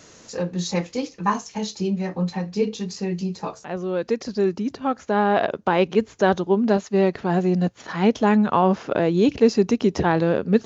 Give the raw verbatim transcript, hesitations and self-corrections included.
äh, beschäftigt. Was verstehen wir unter Digital Detox? Also Digital Detox, dabei geht es darum, dass wir quasi eine Zeit lang auf äh, jegliche digitale Mittel